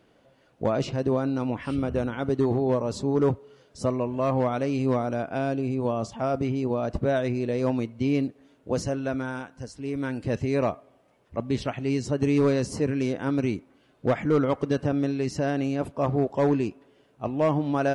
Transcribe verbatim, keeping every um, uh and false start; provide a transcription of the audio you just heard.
وأشهد أن محمدًا عبده ورسوله صلى الله عليه وعلى آله وأصحابه وأتباعه إلى يوم الدين وسلم تسليمًا كثيرا. رب اشرح لي صدري ويسر لي أمري واحلل عقدة من لساني يفقه قولي. اللهم لا